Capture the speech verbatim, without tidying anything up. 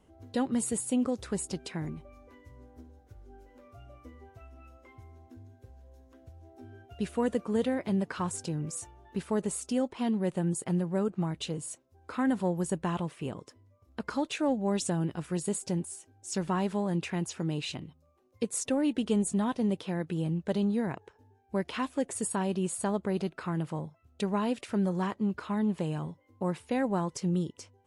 Don't miss a single twisted turn. Before the glitter and the costumes, before the steel pan rhythms and the road marches, Carnival was a battlefield. A cultural war zone of resistance, survival and transformation. Its story begins not in the Caribbean but in Europe, where Catholic societies celebrated Carnival, derived from the Latin carn veil, or farewell to meat,